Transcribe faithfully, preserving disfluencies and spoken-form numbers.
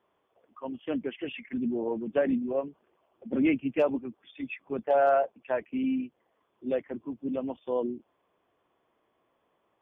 کۆمیسیۆن پێشکەشی کردبووەوە بۆ جاری دووەم بڕگەیەکی تیا بوو کە کوشتێکی کۆتا کاکی لە کەرکووک و لە مەسۆڵ